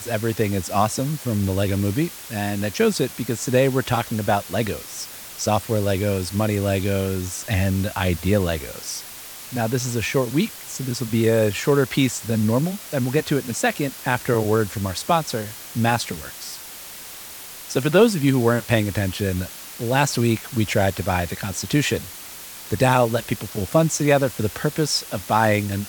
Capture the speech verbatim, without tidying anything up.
Everything is awesome from the Lego Movie, and I chose it because today we're talking about Legos. Software Legos, money Legos, and idea Legos. Now this is a short week, so this will be a shorter piece than normal, and we'll get to it in a second after a word from our sponsor, Masterworks. So for those of you who weren't paying attention, last week we tried to buy the Constitution. The DAO let people pool funds together for the purpose of buying an